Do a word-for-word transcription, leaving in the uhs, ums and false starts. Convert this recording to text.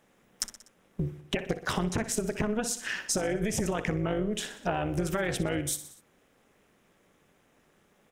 get the context of the canvas. So this is like a mode. Um, there's various modes